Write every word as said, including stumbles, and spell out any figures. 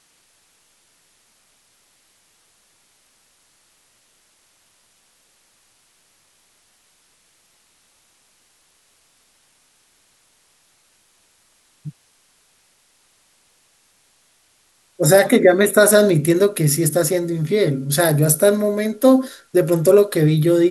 O sea que ya me estás admitiendo que sí está siendo infiel. O sea, yo hasta el momento, de pronto lo que vi, yo